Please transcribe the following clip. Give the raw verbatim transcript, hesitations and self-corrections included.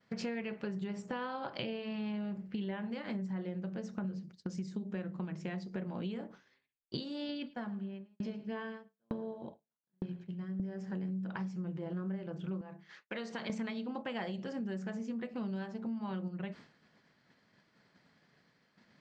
Chévere, pues yo he estado en Finlandia, en Salento, pues cuando se puso así súper comercial, súper movido. Y también he llegado a Finlandia, Salento, ay, se me olvida el nombre del otro lugar, pero está- están allí como pegaditos, entonces casi siempre que uno hace como algún